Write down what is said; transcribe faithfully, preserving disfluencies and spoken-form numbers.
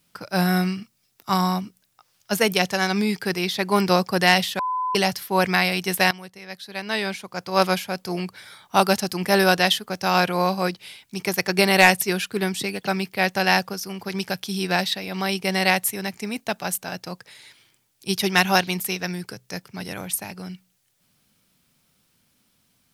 a, az egyáltalán a működése, gondolkodása, életformája így az elmúlt évek során. Nagyon sokat olvashatunk, hallgathatunk előadásokat arról, hogy mik ezek a generációs különbségek, amikkel találkozunk, hogy mik a kihívásai a mai generációnak. Ti mit tapasztaltok? Így, hogy már harminc éve működtök Magyarországon.